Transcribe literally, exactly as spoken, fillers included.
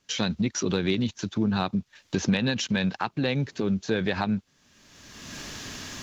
Deutschland nichts oder wenig zu tun haben, das Management ablenkt. Und äh, wir haben